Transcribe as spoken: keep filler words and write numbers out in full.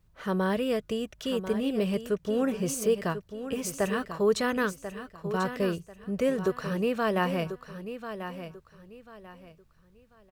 हमारे अतीत के इतने महत्वपूर्ण हिस्से का इस तरह खो जाना वाकई दिल दुखाने वाला है।